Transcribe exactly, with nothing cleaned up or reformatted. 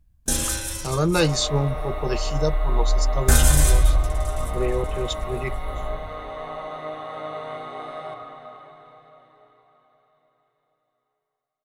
La banda hizo un poco de gira por los Estados Unidos, entre otros proyectos.